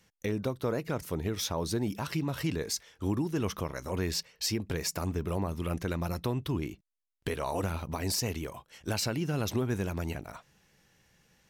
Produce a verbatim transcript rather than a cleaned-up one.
El doctor Eckhart von Hirschhausen y Achim Achilles, gurú de los corredores, siempre están de broma durante la maratón T U I. Pero ahora va en serio. La salida a las nueve de la mañana.